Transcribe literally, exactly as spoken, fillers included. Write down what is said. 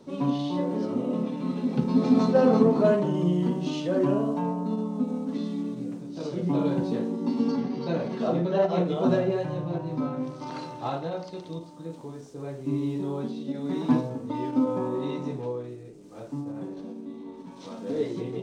Старуха нищая. Вторая часть. Вторая. Не подаяние поднимай. Она все тут с клюкой своей ночью и днем, и зимой, и под